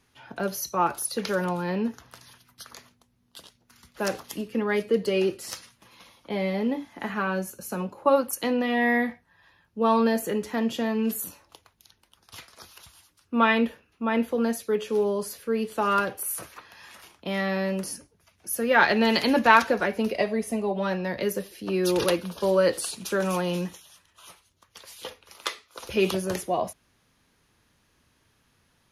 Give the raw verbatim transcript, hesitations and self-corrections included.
of spots to journal in that you can write the date in. It has some quotes in there, wellness intentions, mind mindfulness rituals, free thoughts. And so yeah, and then in the back of I think every single one there is a few like bullet journaling pages as well.